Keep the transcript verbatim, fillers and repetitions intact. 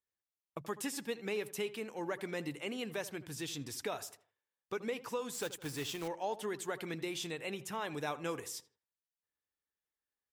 A participant may have taken or recommended any investment position discussed, but may close such position or alter its recommendation at any time without notice.